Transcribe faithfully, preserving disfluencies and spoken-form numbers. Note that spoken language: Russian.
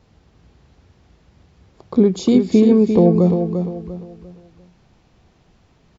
включи фильм тога